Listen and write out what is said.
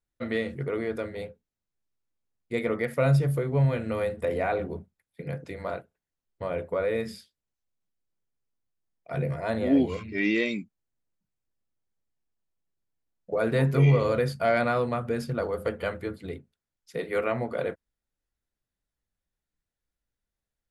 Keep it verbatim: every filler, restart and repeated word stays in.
También, yo creo que yo también. Que creo que Francia fue como el noventa y algo, si no estoy mal. Vamos a ver cuál es. Alemania, Uf, qué bien. bien. ¿Cuál de Ok. estos jugadores ha ganado más veces la UEFA Champions League? Sergio Ramos, Gareth